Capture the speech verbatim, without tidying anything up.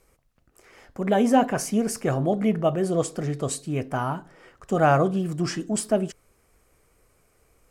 Podľa Izáka Sýrskeho modlitba bez roztržitosti je tá, ktorá rodí v duši ustavičný